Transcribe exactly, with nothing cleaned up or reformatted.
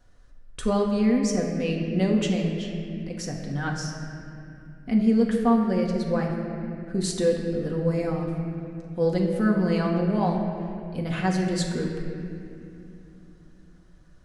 Twelve years have made no change, except in us. And he looked fondly at his wife, who stood a little way off, holding firmly on the wall in a hazardous group.